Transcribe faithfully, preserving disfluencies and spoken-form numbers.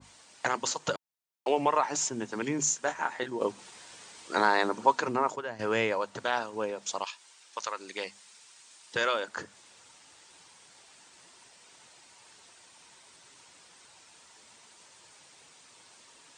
انا اتبسطت اول مره احس ان تمارين السباحه حلوه قوي. انا يعني بفكر ان انا اخدها هوايه واتبعها هوايه بصراحه الفتره اللي جايه. إنت ايه رايك؟